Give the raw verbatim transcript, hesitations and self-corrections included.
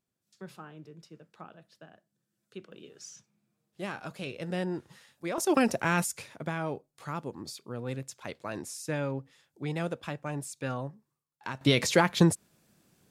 refined into the product that people use. Yeah. Okay. And then we also wanted to ask about problems related to pipelines. So we know the pipelines spill at the extraction